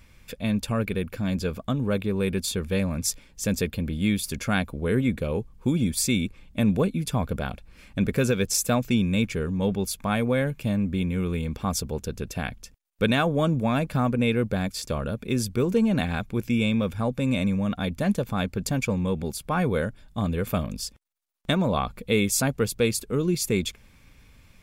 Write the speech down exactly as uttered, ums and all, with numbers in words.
and targeted kinds of unregulated surveillance, since it can be used to track where you go, who you see, and what you talk about. And because of its stealthy nature, mobile spyware can be nearly impossible to detect. But now one Y Combinator-backed startup is building an app with the aim of helping anyone identify potential mobile spyware on their phones. Emalock, a Cyprus-based early-stage